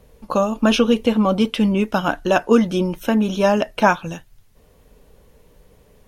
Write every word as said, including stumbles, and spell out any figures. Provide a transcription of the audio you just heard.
Encore majoritairement détenu par la holding familiale Carle.